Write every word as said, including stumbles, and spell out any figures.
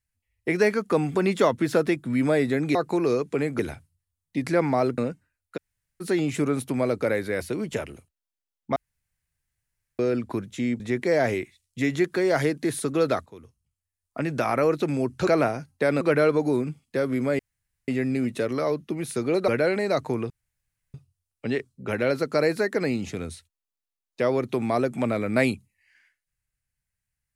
एकदा एका कंपनीच्या ऑफिसात एक विमा एजंट दाखवलं पण एक गेला. तिथल्या मालकानं कशाचा इन्शुरन्स तुम्हाला करायचा आहे असं विचारलं. खुर्ची जे काही आहे जे जे काही आहे ते सगळं दाखवलं आणि दारावरचं मोठं काला त्यानं घड्याळ बघून त्या विमा एजंटनी विचारलं, अहो तुम्ही सगळं घड्याळ नाही दाखवलं, म्हणजे घड्याळाचा करायचा आहे का नाही इन्शुरन्स? त्यावर तो मालक म्हणाला, नाही